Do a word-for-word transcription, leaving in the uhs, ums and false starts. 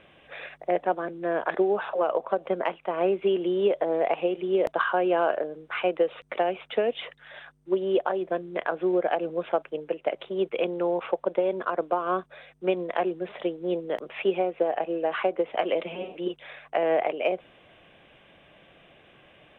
طبعا أروح وأقدم التعازي لأهالي ضحايا حادث كرايستشيرش، وأيضا أزور المصابين. بالتأكيد أنه فقدان أربعة من المصريين في هذا الحادث الإرهابي الآثم